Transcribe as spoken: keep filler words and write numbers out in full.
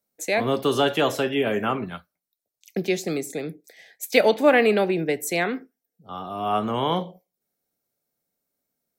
Ono to zatiaľ sedí aj na mňa. Tiež si myslím. Ste otvorení novým veciam? Áno.